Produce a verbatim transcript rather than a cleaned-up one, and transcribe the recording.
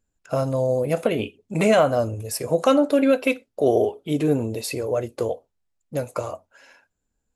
あの、やっぱりレアなんですよ。他の鳥は結構いるんですよ、割と。なんか、